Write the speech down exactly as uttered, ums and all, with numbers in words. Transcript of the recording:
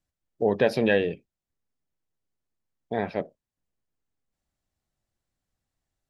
โอ้แต่ส่วนใหญ่อ่าครับ